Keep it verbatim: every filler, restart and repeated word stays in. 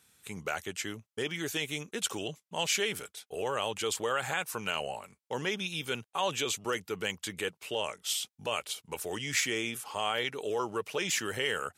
looking back at you. Maybe you're thinking, it's cool, I'll shave it. Or I'll just wear a hat from now on. Or maybe even, I'll just break the bank to get plugs. But before you shave, hide, or replace your hair,